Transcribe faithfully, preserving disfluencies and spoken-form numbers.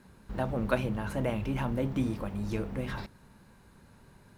แล้วผมก็เห็นนักแสดงที่ทำได้ดีกว่านี้เยอะด้วยครับ